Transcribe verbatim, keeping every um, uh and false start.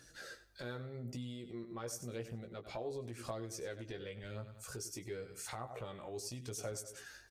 Ähm, die meisten rechnen mit einer Pause und die Frage ist eher, wie der längerfristige Fahrplan aussieht. Das heißt,